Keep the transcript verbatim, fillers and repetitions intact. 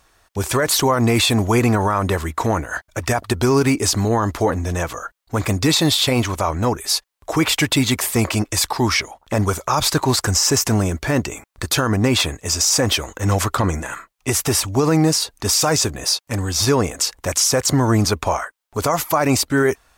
With threats to our nation waiting around every corner, adaptability is more important than ever. When conditions change without notice, quick strategic thinking is crucial. And with obstacles consistently impending, determination is essential in overcoming them. It's this willingness, decisiveness, and resilience that sets Marines apart. With our fighting spirit,